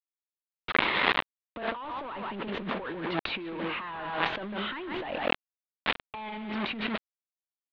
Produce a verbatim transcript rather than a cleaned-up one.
But also, I think it's important to have some hindsight and to